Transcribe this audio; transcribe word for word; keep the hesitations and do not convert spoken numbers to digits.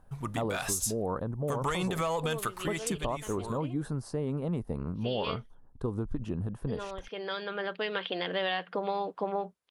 would be Alice best. Was more and more for brain puzzled. development, for creativity. But she thought there was no use in saying anything more till the pigeon had finished. No, es que no, no me lo puedo imaginar de verdad cómo, cómo